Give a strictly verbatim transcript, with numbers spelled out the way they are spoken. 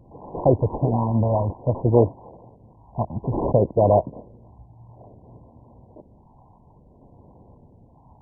paper towel as possible. Uh, just soak that up.